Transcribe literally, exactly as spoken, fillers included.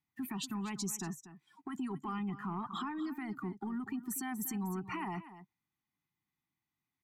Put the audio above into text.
Professional Register. Whether you're buying a car, hiring a vehicle, or looking for servicing or repair,